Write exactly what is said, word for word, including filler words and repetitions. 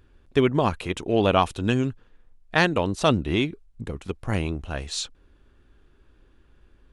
They would market all that afternoon, and on Sunday go to the praying place.